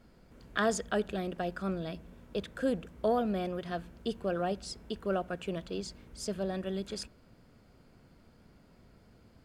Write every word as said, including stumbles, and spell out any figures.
As outlined by Connolly, it could, all men would have equal rights, equal opportunities, civil and religious.